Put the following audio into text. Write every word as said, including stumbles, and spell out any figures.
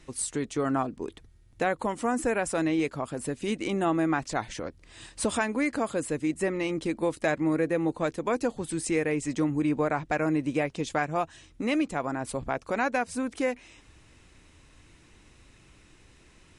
استریت جورنال بود. در کنفرانس رسانه‌ای کاخ سفید این نامه مطرح شد. سخنگوی کاخ سفید ضمن اینکه گفت در مورد مکاتبات خصوصی رئیس جمهوری با رهبران دیگر کشورها نمیتواند صحبت کند، افزود که